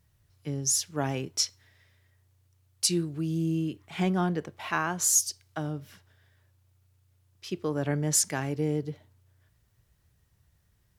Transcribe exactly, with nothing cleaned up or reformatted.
is right? Do we hang on to the past of people that are misguided?